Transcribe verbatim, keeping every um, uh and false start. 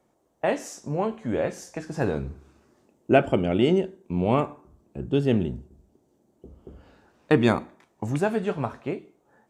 S moins Q S, qu'est-ce que ça donne? La première ligne moins la deuxième ligne. Eh bien, vous avez dû remarquer